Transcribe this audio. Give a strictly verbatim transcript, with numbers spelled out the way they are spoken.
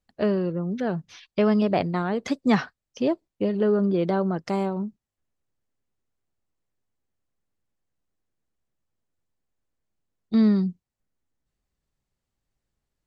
Ừ, đúng rồi. Em qua nghe bạn nói thích nhở. Khiếp, cái lương gì đâu mà cao. Ừ.